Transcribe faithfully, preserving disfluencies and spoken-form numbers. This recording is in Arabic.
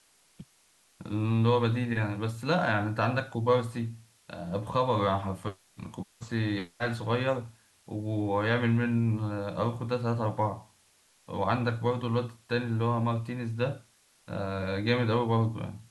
اللي هو بديل يعني. بس لا يعني انت عندك كوبارسي آه، بخبر يعني حرفيا. كوبارسي عيل صغير ويعمل من آه، اروخو ده تلاتة أربعة. وعندك برضو الواد التاني اللي هو مارتينيز ده آه، جامد أوي برضو يعني.